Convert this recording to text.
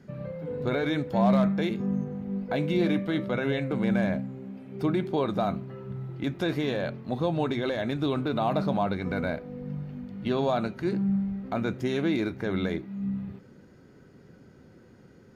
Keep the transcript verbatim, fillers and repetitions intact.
பிறரின் பாராட்டை, அங்கீகரிப்பை பெற வேண்டும் என துடிப்போர்தான் இத்தகைய முகமூடிகளை அணிந்து கொண்டு நாடகம் ஆடுகின்றனர். யோவானுக்கு அந்த தேவை இருக்கவில்லை.